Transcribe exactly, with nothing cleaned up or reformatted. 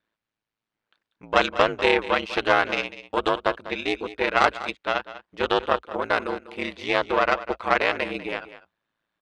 ਬਲਬਨ ਦੇ ਵੰਸ਼ਜਾਂ ਨੇ ਉਦੋਂ ਤੱਕ ਦਿੱਲੀ ਉੱਤੇ ਰਾਜ ਕੀਤਾ ਜਦੋਂ ਤੱਕ ਉਹਨਾਂ ਨੂੰ ਖਿਲਜੀਆਂ ਦੁਆਰਾ ਉਖਾੜਿਆ ਨਹੀਂ ਗਿਆ।